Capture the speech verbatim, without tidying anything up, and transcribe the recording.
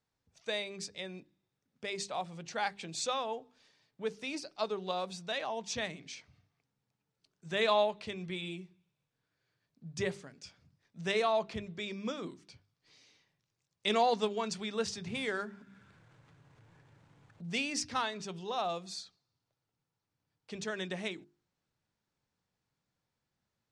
things in based off of attraction. So, with these other loves, they all change. They all can be different. They all can be moved. In all the ones we listed here, these kinds of loves can turn into hate.